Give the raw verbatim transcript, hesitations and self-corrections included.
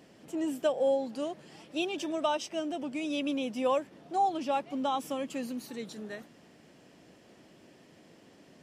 de oldu. Yeni Cumhurbaşkanı da bugün yemin ediyor. Ne olacak bundan sonra çözüm sürecinde?